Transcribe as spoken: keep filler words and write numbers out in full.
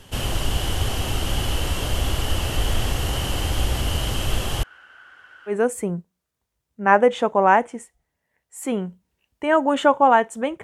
Coisa assim. Nada de chocolates? Sim, tem alguns chocolates bem